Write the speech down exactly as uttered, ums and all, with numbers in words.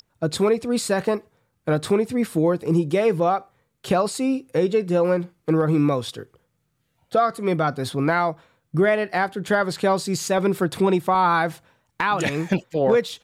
a twenty-three second, and a twenty-three fourth, and he gave up Kelsey, A J Dillon, and Raheem Mostert. Talk to me about this one. Now, granted, after Travis Kelce's seven for twenty-five outing, which